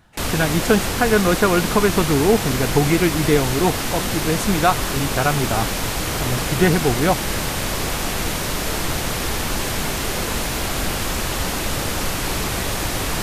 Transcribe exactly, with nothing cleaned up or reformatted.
지난 이천십팔 년 러시아 월드컵에서도 우리가 독일을 이 대 영으로 꺾기도 했습니다. 우리 잘합니다. 한번 기대해보고요.